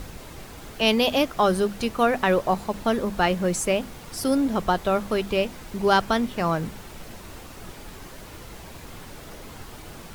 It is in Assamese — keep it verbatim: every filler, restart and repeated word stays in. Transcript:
এনে এক অযুক্তিকৰ আৰু অসফল উপায় হৈছে চূণ ধঁপাতৰ সৈতে গুৱা পাণ সেৱন।